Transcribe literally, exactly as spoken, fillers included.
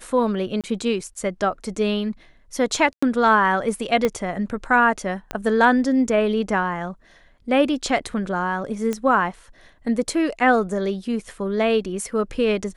formally introduced, said Doctor Dean. Sir Chetwynd Lyle is the editor and proprietor of the London Daily Dial. Lady Chetwynd Lyle is his wife, and the two elderly youthful ladies who appeared as